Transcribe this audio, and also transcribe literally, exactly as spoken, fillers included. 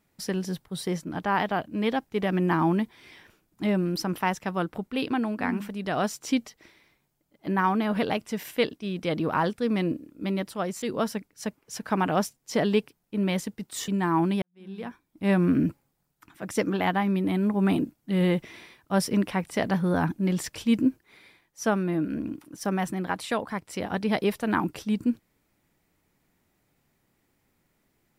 udsættelsesprocessen, og der er der netop det der med navne, øhm, som faktisk har voldt problemer nogle gange, mm. fordi der også tit, navne er jo heller ikke tilfældige, det er de jo aldrig, men, men jeg tror, i syver, så, så, så kommer der også til at ligge en masse betydelige navne, jeg vælger. Øhm, for eksempel er der i min anden roman øh, også en karakter, der hedder Niels Klitten, som, øhm, som er sådan en ret sjov karakter, og det her efternavn Klitten,